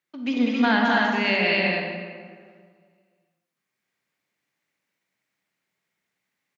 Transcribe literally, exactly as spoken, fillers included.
Bilmezdim.